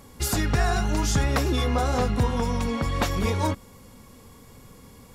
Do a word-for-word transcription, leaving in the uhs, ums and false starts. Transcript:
Себя уже не могу.